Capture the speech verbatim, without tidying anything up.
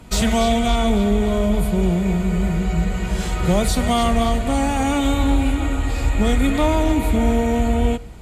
Cause tomorrow now, when you know